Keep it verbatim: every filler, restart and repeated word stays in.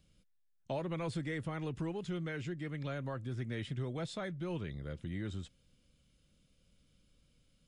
Alderman also gave final approval to a measure giving landmark designation to a West Side building that for years was